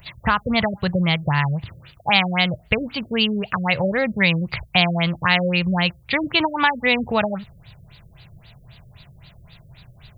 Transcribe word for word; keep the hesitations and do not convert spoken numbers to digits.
topping it up with a Ned guy. And basically, I order a drink, and I'm like drinking on my drink, whatever.